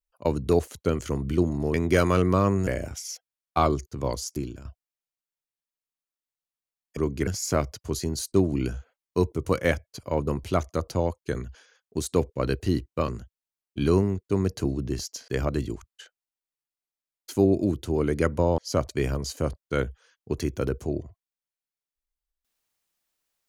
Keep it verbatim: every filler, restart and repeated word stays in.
av doften från blommor. En gammal man läs. Allt var stilla. Roger satt på sin stol uppe på ett av de platta taken och stoppade pipan. Lugnt och metodiskt det hade gjort. Två otåliga barn satt vid hans fötter och tittade på.